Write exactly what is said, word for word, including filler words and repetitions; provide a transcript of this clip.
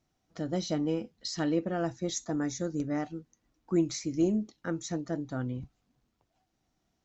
de gener celebra la festa major d'hivern, coincidint amb Sant Antoni.